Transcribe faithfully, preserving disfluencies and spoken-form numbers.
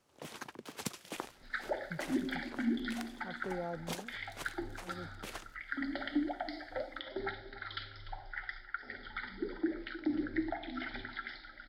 आपको याद नहीं